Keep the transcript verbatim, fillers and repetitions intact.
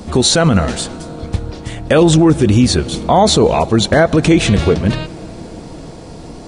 seminars. Ellsworth Adhesives also offers application equipment